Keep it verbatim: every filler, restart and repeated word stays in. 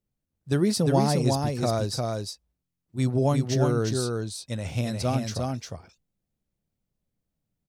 The reason the why, reason is, why because is because we warned, we warned jurors, jurors in a hands-on, hands-on trial. trial.